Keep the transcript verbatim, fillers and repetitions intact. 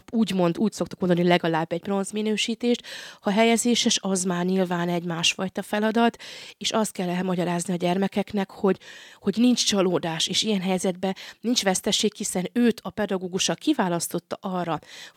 úgymond úgy szoktak mondani, legalább egy bronzminősítést. Ha helyezéses, az már nyilván egy másfajta feladat, és azt kell elmagyarázni a gyermekeknek, hogy, hogy nincs csalódás, és ilyen helyzetben nincs veszteség, hiszen őt a pedagógusa kiválasztotta arra,